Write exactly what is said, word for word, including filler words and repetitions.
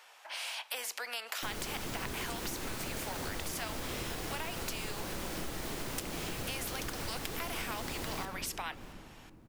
is bringing content that helps move you forward. So what I do is like look at how people are responding.